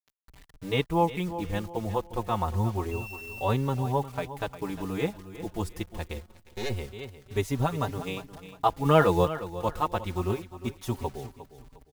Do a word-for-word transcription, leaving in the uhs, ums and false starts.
Networking ইভেণ্টসমূহত থকা মানুহবোৰেও অইন মানুহক সাক্ষাৎ কৰিবলৈয়ে উপস্থিত থাকে, সেয়েহে বেছিভাগ মানুহেই আপোনাৰ লগত কথা পাতিবলৈ ইচ্ছুক হ'ব।